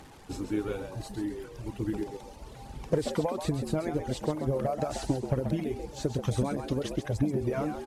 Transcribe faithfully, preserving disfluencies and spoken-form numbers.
zadeve stoji ugotovili. Preiskovalci Nacionalnega preiskovalnega urada smo uporabili za dokazovanje tovrstnih kaznivih dejanj